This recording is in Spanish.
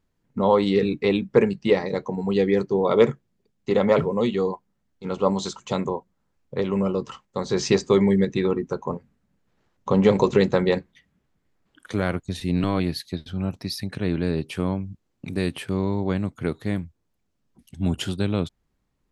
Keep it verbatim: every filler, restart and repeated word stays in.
¿no? Y él, él permitía, era como muy abierto, a ver, tírame algo, ¿no? Y yo, y nos vamos escuchando el uno al otro. Entonces sí estoy muy metido ahorita con, con John Coltrane también. Claro que sí, no, y es que es un artista increíble. De hecho, de hecho, bueno, creo que muchos de los